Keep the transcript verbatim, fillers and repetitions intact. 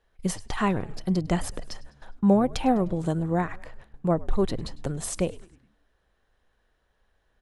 is a tyrant and a despot, more terrible than the rack, more potent than the stake.